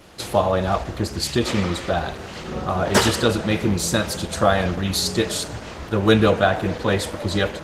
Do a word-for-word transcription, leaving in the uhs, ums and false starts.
It's falling out because the stitching was bad. Uh, it just doesn't make any sense to try and re-stitch the window back in place because you have to